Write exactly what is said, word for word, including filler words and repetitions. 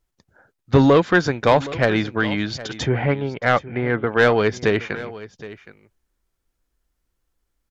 The loafers and golf caddies were used to hanging out near the railway station.